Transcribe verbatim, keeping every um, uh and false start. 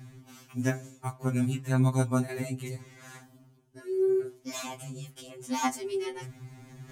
De akkor nem hittél magadban eléggé? Hmm, lehet egyébként, lehet, hogy mindennek